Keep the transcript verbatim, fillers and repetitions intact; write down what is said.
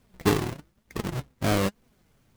que, que nos da